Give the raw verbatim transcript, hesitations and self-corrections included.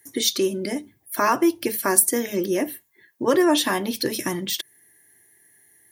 Das bestehende, farbig gefasste Relief wurde wahrscheinlich durch einen